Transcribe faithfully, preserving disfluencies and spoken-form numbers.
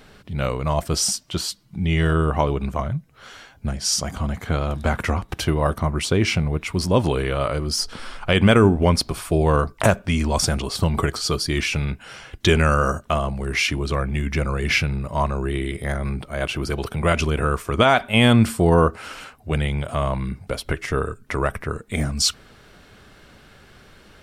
you know, an office just near Hollywood and Vine. Nice, iconic uh, backdrop to our conversation, which was lovely. Uh, I was, I had met her once before at the Los Angeles Film Critics Association dinner, um, where she was our New Generation honoree, and I actually was able to congratulate her for that and for winning um, Best Picture Director and